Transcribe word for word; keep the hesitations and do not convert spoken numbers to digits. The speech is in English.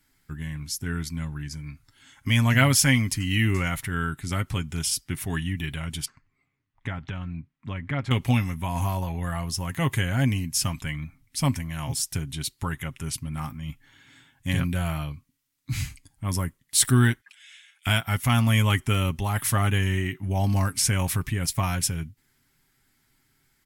for games. There is no reason. I mean, like I was saying to you after, because I played this before you did, I just got done, like got to a point with Valhalla where I was like, okay, I need something, something else to just break up this monotony. And yep. uh, I was like, screw it. I, I finally, like the Black Friday Walmart sale for P S five said